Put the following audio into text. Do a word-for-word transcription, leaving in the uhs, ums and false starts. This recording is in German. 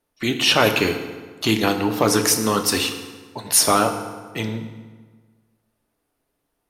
Spielt Schalke gegen Hannover sechsundneunzig, und zwar in